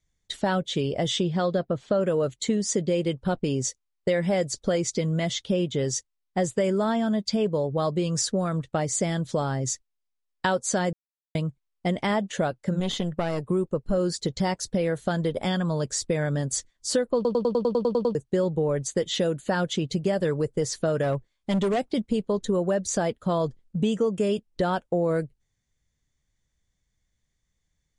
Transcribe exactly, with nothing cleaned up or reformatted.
Fauci as she held up a photo of two sedated puppies, their heads placed in mesh cages, as they lie on a table while being swarmed by sandflies. Outside the an ad truck commissioned by a group opposed to taxpayer-funded animal experiments circled with billboards that showed Fauci together with this photo and directed people to a website called Beaglegate dot org.